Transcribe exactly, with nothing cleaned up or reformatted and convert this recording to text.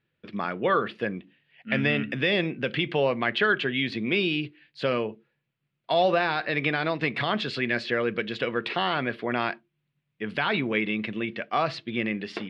with my worth. And, mm-hmm. and then, then the people of my church are using me. So all that, and again, I don't think consciously necessarily, but just over time, if we're not evaluating, can lead to us beginning to see